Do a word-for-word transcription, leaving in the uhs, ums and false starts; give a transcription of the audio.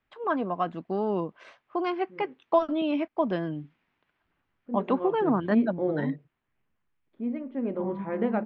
엄청 많이 봐 가지고 음. 흥행했겠거니 했거든. 근데 어 또 뭔가 흥행은 그 안 기 됐나 보네. 어 기생충이 너무 잘 돼 가 아.